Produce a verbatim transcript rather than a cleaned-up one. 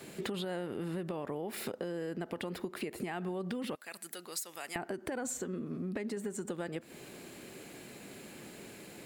W turze wyborów na początku kwietnia było dużo kart do głosowania. Teraz będzie zdecydowanie